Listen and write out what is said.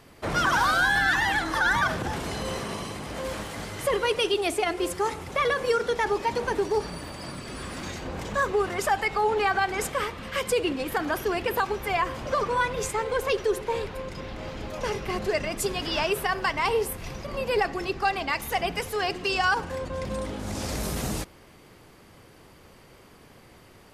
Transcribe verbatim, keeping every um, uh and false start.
Zerbait egin ezean, bizkor. Talo bihurtuta bukatuko dugu. Agur esateko unea da, neska. Atsegina izan da zuek ezagutzea. Gogoan izango zaituzte. Barkatu erretxinegia izan banaiz. Nire lagunik onenak zarete zuek biok.